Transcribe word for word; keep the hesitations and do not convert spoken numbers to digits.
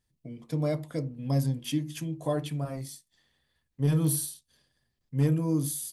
Um- tem uma época mais antiga que tinha um corte mais menos menos